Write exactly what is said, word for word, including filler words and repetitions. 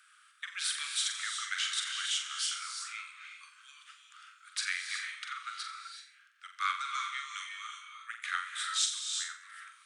In response to Gilgamesh's question as to the role of water attained immortality, the Babylonian Noah recounts the story of the flood.